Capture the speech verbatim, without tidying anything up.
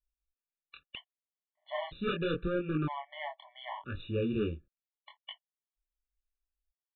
ciendetwo mũno aciaire.